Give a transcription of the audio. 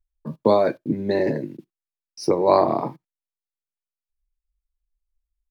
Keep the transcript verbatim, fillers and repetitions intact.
but men, Selah.